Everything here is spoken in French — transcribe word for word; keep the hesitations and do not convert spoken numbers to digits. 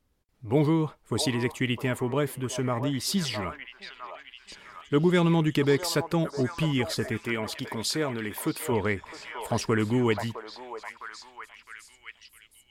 Bonjour, voici les actualités info bref de ce mardi six juin. Le gouvernement du Québec s'attend au pire cet été en ce qui concerne les feux de forêt. François Legault a dit